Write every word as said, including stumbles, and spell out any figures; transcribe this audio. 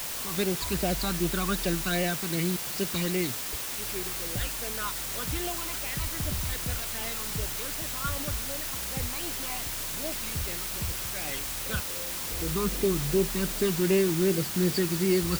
तो फिर उसके साथ साथ दूसरा बस चलता है या फिर नहीं। उससे पहले इस वीडियो को लाइक करना और जिन लोगों ने चैनल से सब्सक्राइब कर रखा है उनको दिल से सलाम, और जिन्होंने सब्सक्राइब नहीं किया है वो प्लीज़ चैनल को सब्सक्राइब कर। तो दोस्तों दो टैप से जुड़े हुए बस में से किसी एक बस